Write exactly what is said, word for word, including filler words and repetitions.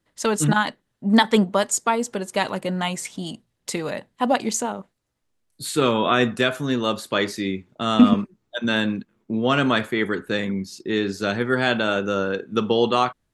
So it's Mhm. not nothing but spice, but it's got like a nice heat to it. How about yourself? So I definitely love spicy. Um, and then one of my favorite things is uh, have you ever had uh, the the bulldog?